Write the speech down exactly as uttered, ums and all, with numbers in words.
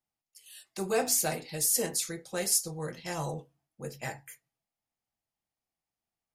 The website has since replaced the word "hell" with "heck".